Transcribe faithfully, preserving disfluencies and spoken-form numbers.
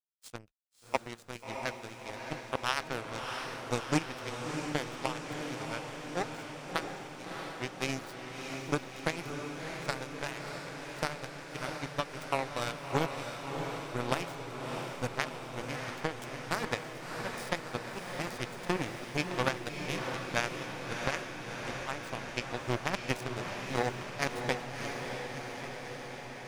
and obviously you have the uh, imprimatur of the leadership of the church life. It means with training, so that, so that you know, you've got this whole uh, working relation that happens within the church. You know that. That sends a big message to people around the community that the value that you place on people who have disabilities or have special needs.